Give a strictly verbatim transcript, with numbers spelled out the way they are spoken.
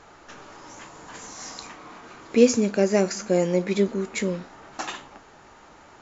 песня казахская на берегу чу